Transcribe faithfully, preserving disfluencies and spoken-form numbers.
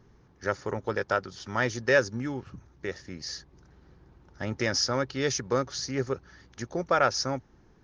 Já foram coletados mais de dez mil perfis. A intenção é que este banco sirva de comparação